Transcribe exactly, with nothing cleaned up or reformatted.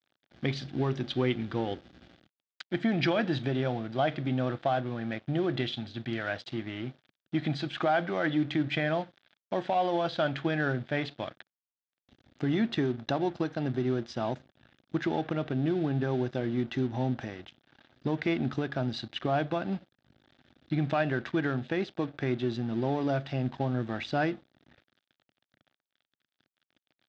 makes it worth its weight in gold. If you enjoyed this video and would like to be notified when we make new additions to B R S T V, you can subscribe to our YouTube channel or follow us on Twitter and Facebook. For YouTube, double-click on the video itself, which will open up a new window with our YouTube homepage. Locate and click on the subscribe button. You can find our Twitter and Facebook pages in the lower left-hand corner of our site.